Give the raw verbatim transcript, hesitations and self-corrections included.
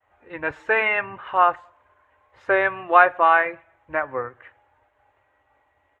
in the same host, same Wi-Fi network.